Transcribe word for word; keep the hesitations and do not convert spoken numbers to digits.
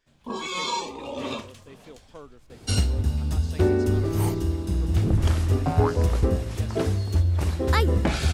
If they feel hurt or if they feel broken. I'm not saying it's not a